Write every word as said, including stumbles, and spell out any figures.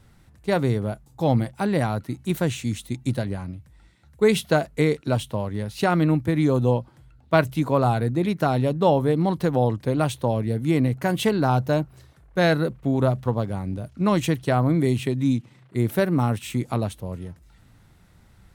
che aveva come alleati i fascisti italiani. Questa è la storia. Siamo in un periodo particolare dell'Italia dove molte volte la storia viene cancellata per pura propaganda. Noi cerchiamo invece di eh, fermarci alla storia.